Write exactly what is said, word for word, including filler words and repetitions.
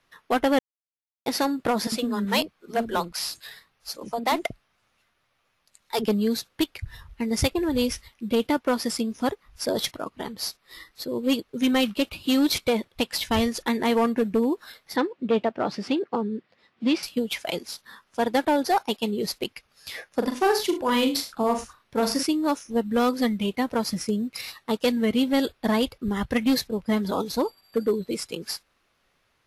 whatever some processing on my weblogs. So for that I can use Pik, and the second one is data processing for search programs. So we, we might get huge te text files, and I want to do some data processing on these huge files. For that also I can use Pik. For the first two points of processing of weblogs and data processing, I can very well write MapReduce programs also to do these things.